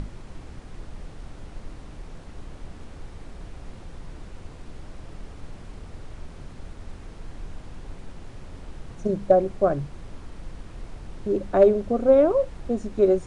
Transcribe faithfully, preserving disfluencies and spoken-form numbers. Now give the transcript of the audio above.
Sí, tal cual. Sí, hay un correo que si quieres